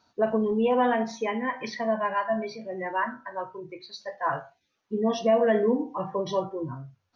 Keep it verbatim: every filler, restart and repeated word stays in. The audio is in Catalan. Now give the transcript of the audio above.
L'economia valenciana és cada vegada més irrellevant en el context estatal i no es veu la llum al fons del túnel.